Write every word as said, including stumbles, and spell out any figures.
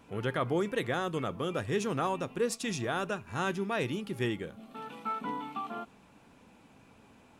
onde acabou empregado na banda regional da prestigiada Rádio Mairinque Veiga.